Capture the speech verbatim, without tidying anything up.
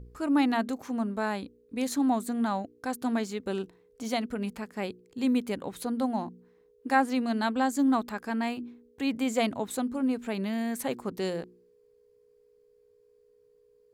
फोरमायना दुखु मोनबाय, बे समाव जोंनाव कास्टमाइजेबोल डिजाइनफोरनि थाखाय लिमिटेड अपशन दङ। गाज्रि मोनाब्ला जोंनाव थाखानाय प्रि डिजाइन्ड अपशनफोरनिफ्रायनो सायख'दो।